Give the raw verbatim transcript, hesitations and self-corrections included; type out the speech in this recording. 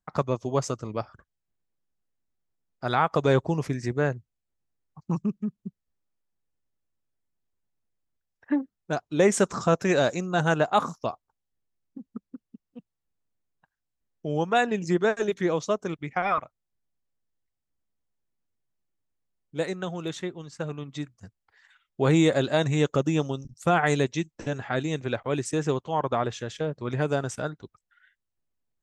عقبة في وسط البحر. العقبة يكون في الجبال. لا، ليست خاطئة، إنها لأخطأ. وما للجبال في أوساط البحار؟ لأنه لشيء سهل جدا، وهي الآن هي قضية منفعلة جدا حاليا في الأحوال السياسية وتعرض على الشاشات، ولهذا أنا سألتك.